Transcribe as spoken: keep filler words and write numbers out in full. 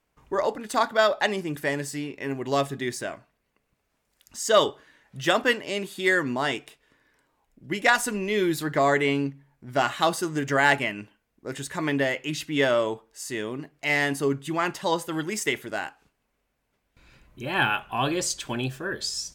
We're open to talk about anything fantasy and would love to do so. So, jumping in here, Mike, we got some news regarding the House of the Dragon, which is coming to H B O soon. And so do you want to tell us the release date for that? Yeah, August twenty-first.